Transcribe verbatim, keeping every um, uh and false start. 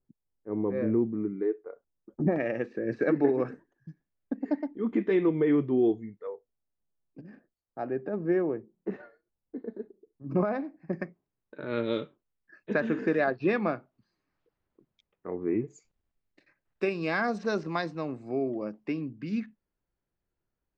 É uma é. blue-bluleta. É, essa, essa é boa. E o que tem no meio do ovo, então? A letra V, ué. Não é? Uh... Você achou que seria a gema? Talvez. Tem asas, mas não voa. Tem bico,